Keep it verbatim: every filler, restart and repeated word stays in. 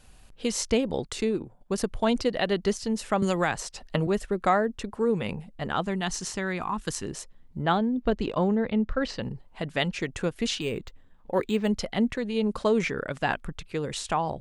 His stable, too, was appointed at a distance from the rest, and with regard to grooming and other necessary offices, none but the owner in person had ventured to officiate, or even to enter the enclosure of that particular stall.